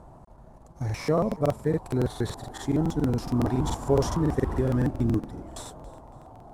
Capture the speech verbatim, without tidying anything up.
Això va fer que les restriccions en els submarins fossin efectivament inútils.